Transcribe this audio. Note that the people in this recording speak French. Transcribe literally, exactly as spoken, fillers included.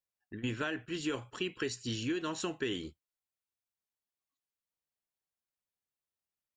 lui valent plusieurs prix prestigieux dans son pays.